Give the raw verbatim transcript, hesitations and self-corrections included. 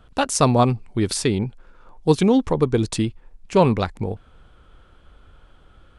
That someone, we have seen, was in all probability John Blackmore.